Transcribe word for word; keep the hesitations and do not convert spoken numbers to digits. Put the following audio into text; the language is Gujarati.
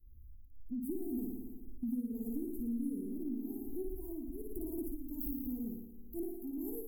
યુવરાજી ઠંડી ઉંમરમાં ઉકાળથી ત્રણ છંકા ફટકારી અને અમારી